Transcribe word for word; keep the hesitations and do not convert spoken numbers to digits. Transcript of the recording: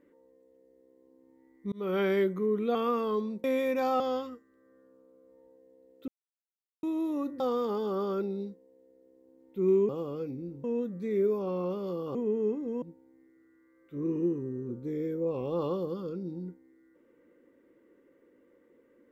मैं गुलाम तेरा तू दान तू दीवान तू दीवान